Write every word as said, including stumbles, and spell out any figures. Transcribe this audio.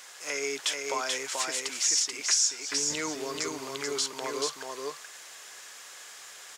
eight by fifty-six, the new one, the newest model.